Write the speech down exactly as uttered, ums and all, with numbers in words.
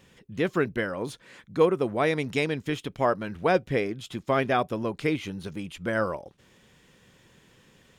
Different barrels. Go to the Wyoming Game and Fish Department webpage to find out the locations of each barrel.